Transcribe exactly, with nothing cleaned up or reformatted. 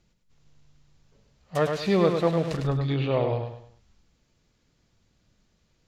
А тело кому принадлежало?